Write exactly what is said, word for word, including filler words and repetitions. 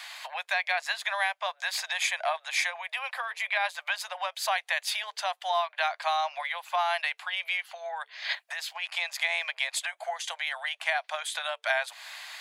But with that, guys, this is going to wrap up this edition of the show. We do encourage you guys to visit the website, that's heel tough blog dot com, where you'll find a preview for this weekend's game against Newport. There'll be a recap posted up as